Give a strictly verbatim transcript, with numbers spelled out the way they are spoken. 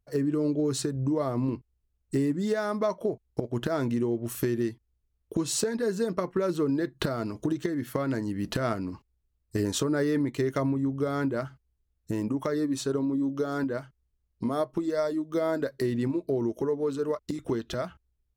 ebirongooseddwamu ebiyambako okutangira obufere. Ku ssente z'empapula zonna ettaano kuliko ebifaananyi bitaano. Ensona y'emikeeka mu Uganda, enduuka y'ebisero mu Uganda, maapu ya Uganda erimu olukoloboze lwa Equator,